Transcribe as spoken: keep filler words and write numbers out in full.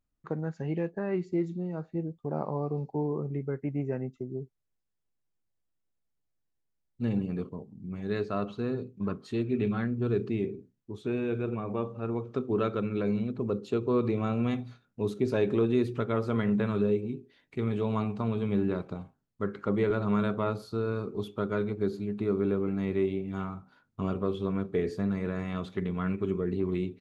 करना सही रहता है इस एज में, या फिर थोड़ा और उनको लिबर्टी दी जानी चाहिए? नहीं नहीं, देखो मेरे हिसाब से बच्चे की डिमांड जो रहती है उसे अगर माँ बाप हर वक्त पूरा करने लगेंगे तो बच्चे को दिमाग में उसकी साइकोलॉजी इस प्रकार से मेंटेन हो जाएगी कि मैं जो मांगता हूँ मुझे मिल जाता है। बट कभी अगर हमारे पास उस प्रकार की फैसिलिटी अवेलेबल नहीं रही, या हमारे पास उस समय पैसे नहीं रहे, या उसकी डिमांड कुछ बढ़ी हुई,